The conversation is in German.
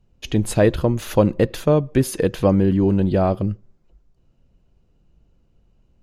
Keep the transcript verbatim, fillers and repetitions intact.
den Zeitraum von etwa bis etwa Millionen Jahren.